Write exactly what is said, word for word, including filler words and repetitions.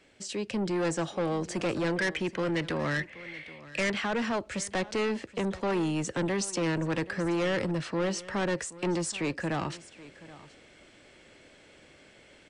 industry can do as a whole to get younger people in the door, and how to help prospective employees understand what a career in the forest products industry could offer.